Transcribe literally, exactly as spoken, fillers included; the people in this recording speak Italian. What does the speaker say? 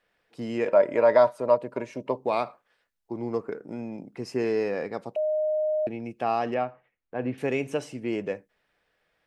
Chi ra il ragazzo nato e cresciuto qua, con uno che mhmm, che si è che ha fatto in Italia, la differenza si vede.